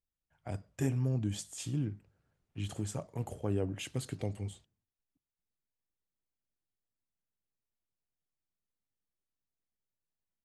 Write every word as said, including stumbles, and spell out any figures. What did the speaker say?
a tellement de style. J'ai trouvé ça incroyable. Je sais pas ce que t'en penses.